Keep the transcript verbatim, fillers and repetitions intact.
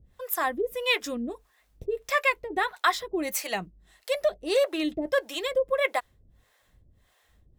সার্ভিসিংয়ের জন্য ঠিকঠাক একটা দাম আশা করেছিলাম, কিন্তু এই বিলটা তো দিনে দুপুরে